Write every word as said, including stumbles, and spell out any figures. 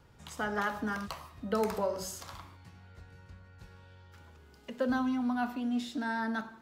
sa lahat ng dough balls. Ito na yung mga finish na